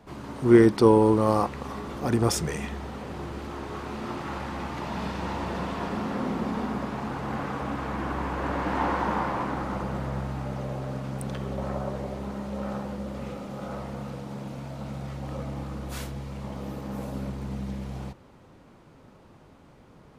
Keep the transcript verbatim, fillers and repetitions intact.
ウエイトがありますね。